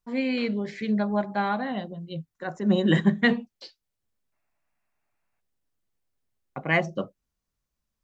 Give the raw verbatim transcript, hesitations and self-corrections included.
Hai due film da guardare, quindi grazie mille. A presto.